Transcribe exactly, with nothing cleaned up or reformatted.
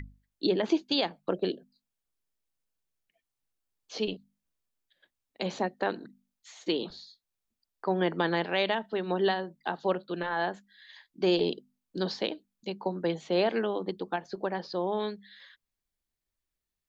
Y él asistía, porque sí, exactamente, sí. Con Hermana Herrera fuimos las afortunadas de, no sé, de convencerlo, de tocar su corazón.